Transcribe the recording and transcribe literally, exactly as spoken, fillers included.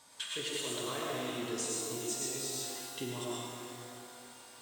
spricht von drei Engeln des Odysseus, die noch